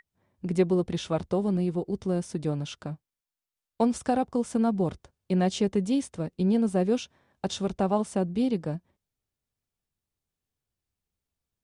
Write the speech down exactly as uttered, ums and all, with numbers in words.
где было пришвартовано его утлое суденышко. Он вскарабкался на борт, иначе это действо и не назовешь, отшвартовался от берега